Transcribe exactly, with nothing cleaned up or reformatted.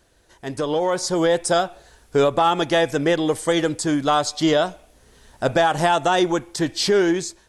And Dolores Huerta, who Obama gave the Medal of Freedom to last year, about how they were to choose